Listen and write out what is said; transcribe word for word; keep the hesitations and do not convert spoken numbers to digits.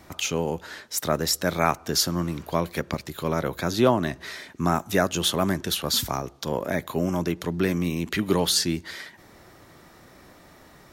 faccio strade sterrate se non in qualche particolare occasione, ma viaggio solamente su asfalto. Ecco, uno dei problemi più grossi